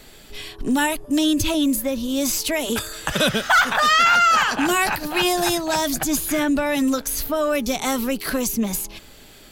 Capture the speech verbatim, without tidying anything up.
Mark maintains that he is straight. Mark really loves December and looks forward to every Christmas.